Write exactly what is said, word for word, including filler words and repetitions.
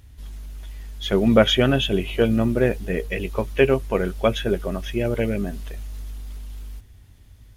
Según versiones eligió el nombre de "helicóptero" por el cual se le conocía brevemente.